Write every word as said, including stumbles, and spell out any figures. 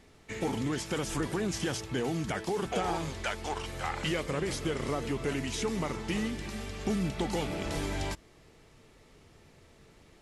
Por nuestras frecuencias de onda corta, onda corta y a través de radio televisión martí punto com.